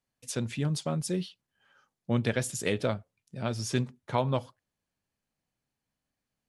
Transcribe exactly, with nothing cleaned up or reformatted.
sechzehn, vierundzwanzig und der Rest ist älter. Ja, also es sind kaum noch